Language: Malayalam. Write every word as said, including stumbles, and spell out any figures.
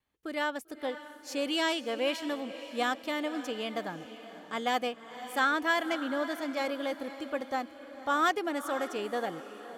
പുരാവസ്തുക്കൾ ശരിയായി ഗവേഷണവും വ്യാഖ്യാനവും ചെയ്യേണ്ടതാണ്, അല്ലാതെ സാധാരണ വിനോദസഞ്ചാരികളെ തൃപ്തിപ്പെടുത്താൻ പാതിമനസ്സോടെ ചെയ്തതല്ല.